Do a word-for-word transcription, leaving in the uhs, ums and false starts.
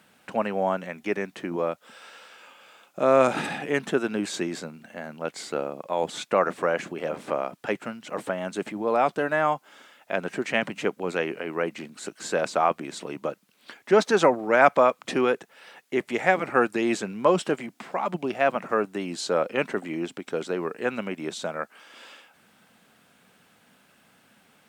twenty-one and get into uh, uh, into the new season, and let's uh, all start afresh. We have uh, patrons, or fans, if you will, out there now, and the Tour Championship was a, a raging success, obviously. But just as a wrap-up to it, if you haven't heard these, and most of you probably haven't heard these uh, interviews because they were in the media center,